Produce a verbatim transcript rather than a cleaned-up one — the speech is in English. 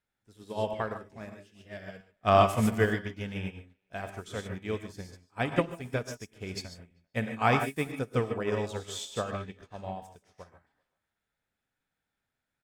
This was all part of the plan that she had uh, from the very beginning after starting to deal with these things. I don't think that's the case anymore. And I think that the rails are starting to come off the track.